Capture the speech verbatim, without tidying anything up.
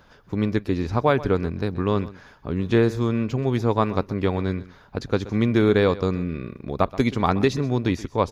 국민들께 이제 사과를 드렸는데, 물론 윤재순 총무비서관 같은 경우는 아직까지 국민들의 어떤 뭐 납득이 좀 안 되시는 부분도 있을 것 같습니다.